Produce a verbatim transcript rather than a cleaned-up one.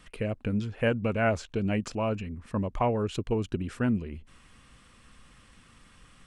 captains had but asked a night's lodging from a power supposed to be friendly.